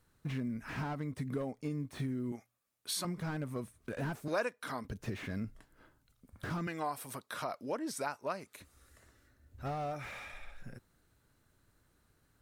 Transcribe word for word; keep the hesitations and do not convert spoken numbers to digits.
imagine having to go into some kind of a athletic competition coming off of a cut. What is that like? Uh,